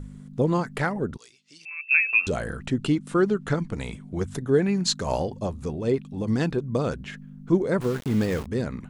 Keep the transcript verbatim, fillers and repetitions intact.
Though not cowardly, he desired to keep further company with the grinning skull of the late lamented Budge, whoever he may have been.